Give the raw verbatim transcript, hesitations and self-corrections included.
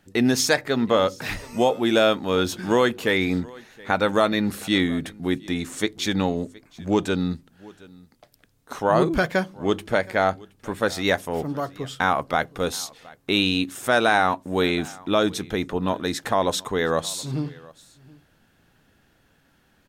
In the second book, what we learnt was Roy Keane had a running feud with the fictional wooden crow, woodpecker, woodpecker, Professor Yeffel from Bagpuss. out of Bagpuss. He fell out with loads of people, not least Carlos Queiroz. Mm-hmm.